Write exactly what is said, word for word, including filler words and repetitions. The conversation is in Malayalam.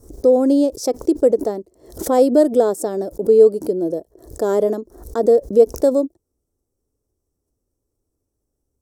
തോണിയെ ശക്തിപ്പെടുത്താൻ ഫൈബർ ഗ്ലാസാണ് ഉപയോഗിക്കുന്നത്. കാരണം അത് വ്യക്തവും